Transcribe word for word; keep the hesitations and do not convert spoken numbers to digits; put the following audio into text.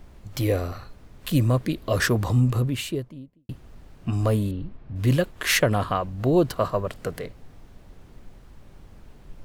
अद्य किमपि अशुभं भविष्यतीति मयि विलक्षणः बोधः वर्तते।